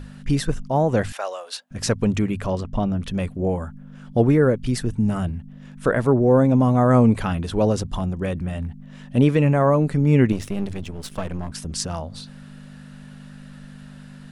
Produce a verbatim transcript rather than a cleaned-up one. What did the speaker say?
peace with all their fellows, except when duty calls upon them to make war, while we are at peace with none, forever warring among our own kind as well as upon the red men, and even in our own communities the individuals fight amongst themselves.